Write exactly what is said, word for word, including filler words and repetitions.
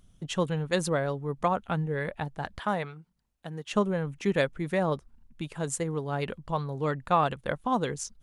The children of Israel were brought under at that time, and the children of Judah prevailed because they relied upon the Lord God of their fathers.